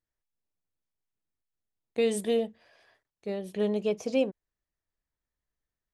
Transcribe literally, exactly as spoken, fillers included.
Gözlüğü, gözlüğünü getireyim.